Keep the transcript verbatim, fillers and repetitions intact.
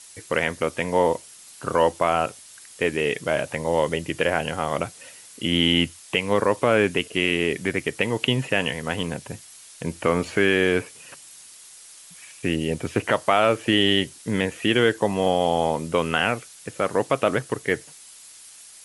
Por ejemplo, tengo ropa desde, vaya, tengo veintitrés años ahora y tengo ropa desde que, desde que tengo quince años, imagínate. Entonces, sí, entonces capaz si me sirve como donar esa ropa, tal vez porque